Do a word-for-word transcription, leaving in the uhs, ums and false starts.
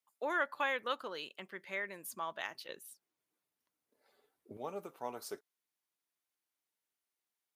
or acquired locally and prepared in small batches. One of the products that